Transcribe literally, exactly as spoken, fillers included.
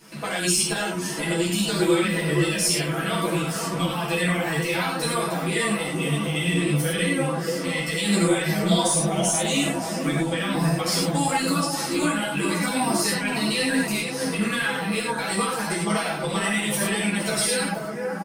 Para visitar en los distintos lugares de, de la sierra, ¿no? Como vamos a tener obras de teatro también en, en, en enero y en febrero, eh, teniendo lugares hermosos para salir, recuperamos espacios públicos y bueno, lo que estamos eh, pretendiendo es que en una época de baja temporada como en enero y febrero en nuestra ciudad